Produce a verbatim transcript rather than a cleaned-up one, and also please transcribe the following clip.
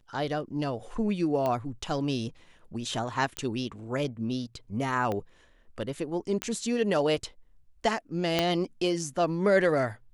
I don't know who you are who tell me we shall have to eat red meat now, but if it will interest you to know it, that man is the murderer.